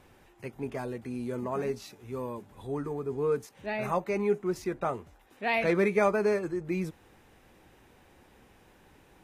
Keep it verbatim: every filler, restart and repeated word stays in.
technicality, your knowledge, your hold over the words. Right. How can you twist your tongue? Right. Kai bari kya hota hai, these